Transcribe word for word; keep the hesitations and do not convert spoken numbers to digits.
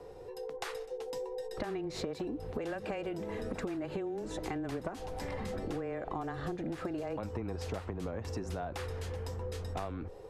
Stunning setting. We're located between the hills and the river. We're on one hundred twenty-eight. One thing that struck me the most is that um,